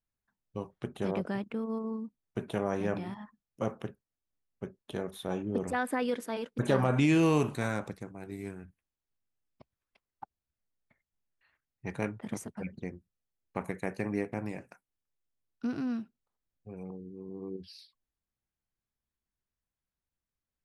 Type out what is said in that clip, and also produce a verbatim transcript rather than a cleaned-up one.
Oh, pecel apa? Gado-gado, Pecel ayam. ada Eh, pe- pecel sayur. pecel sayur, sayur Pecel pecel. Madiun, Kak. Pecel Madiun. Ya kan, Terus pakai apa? kacang. Pakai kacang dia kan ya. Mm-mm. Terus